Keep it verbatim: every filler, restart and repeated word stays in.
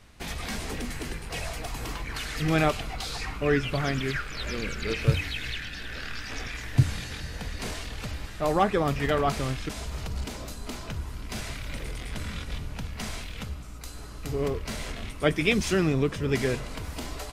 He went up, or he's behind you. Yeah, this way. Oh, rocket launcher! You got a rocket launcher. Whoa. Like the game certainly looks really good.